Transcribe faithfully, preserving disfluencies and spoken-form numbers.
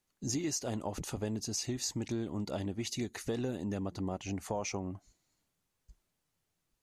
Sie ist ein oft verwendetes Hilfsmittel und eine wichtige Quelle in der mathematischen Forschung.